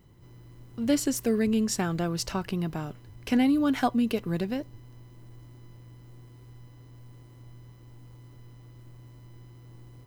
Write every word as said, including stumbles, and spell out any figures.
This is the ringing sound I was talking about. Can anyone help me get rid of it?